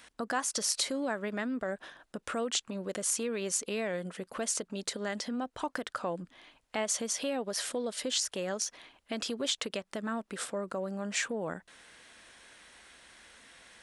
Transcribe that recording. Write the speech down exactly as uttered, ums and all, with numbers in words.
Augustus, too, I remember, approached me with a serious air and requested me to lend him a pocket comb, as his hair was full of fish scales, and he wished to get them out before going on shore.